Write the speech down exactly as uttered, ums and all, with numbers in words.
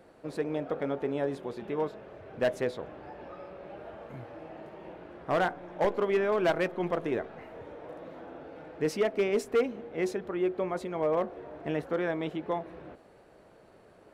Un segmento que no tenía dispositivos de acceso. Ahora, otro video, la red compartida. Decía que este es el proyecto más innovador en la historia de México